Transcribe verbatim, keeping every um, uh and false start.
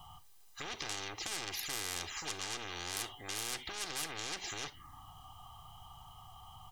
汝等尽是富楼尼弥多罗尼子。